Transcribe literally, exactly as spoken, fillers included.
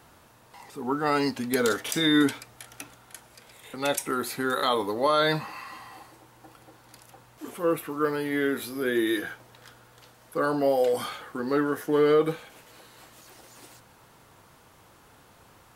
So we're going to get our two connectors here out of the way. First we're going to use the thermal remover fluid.